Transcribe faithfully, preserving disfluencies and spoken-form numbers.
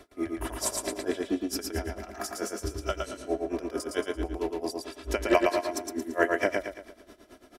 access to